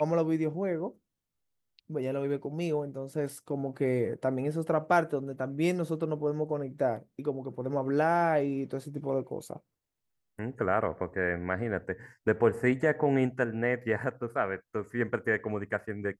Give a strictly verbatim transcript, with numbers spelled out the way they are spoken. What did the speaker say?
como los videojuegos, pues ella lo vive conmigo, entonces como que también es otra parte donde también nosotros nos podemos conectar y como que podemos hablar y todo ese tipo de cosas. Mm, Claro, porque imagínate, de por sí ya con internet, ya tú sabes, tú siempre tienes comunicación de